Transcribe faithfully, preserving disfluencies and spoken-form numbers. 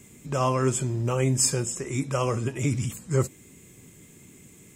dollars and nine cents to eight dollars and eighty cents.